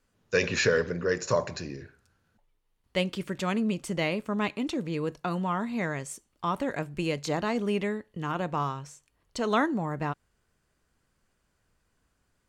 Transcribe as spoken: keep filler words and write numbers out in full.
Thank you, Sherry. It's been great talking to you. Thank you for joining me today for my interview with Omar Harris, author of Be a Jedi Leader, Not a Boss. To learn more about